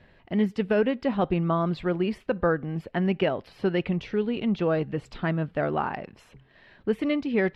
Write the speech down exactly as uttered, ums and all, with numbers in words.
and is devoted to helping moms release the burdens and the guilt so they can truly enjoy this time of their lives. Listen in to hear